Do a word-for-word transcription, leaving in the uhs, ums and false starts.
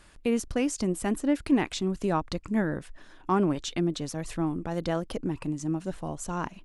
It is placed in sensitive connection with the optic nerve, on which images are thrown by the delicate mechanism of the false eye.